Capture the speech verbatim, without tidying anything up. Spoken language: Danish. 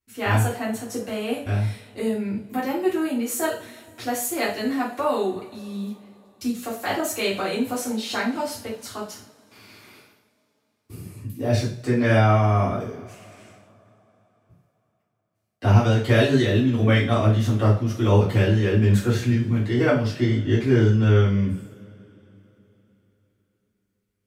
fjerde, ja. At han tager tilbage. Ja. Øhm, hvordan vil du egentlig selv placere den her bog i dit forfatterskab og inden for sådan genrespektret? Ja, altså, den er... Der har været kærlighed i alle mine romaner, og ligesom der er gudskelov at kærlighed i alle menneskers liv, men det her er måske i virkeligheden... Øhm,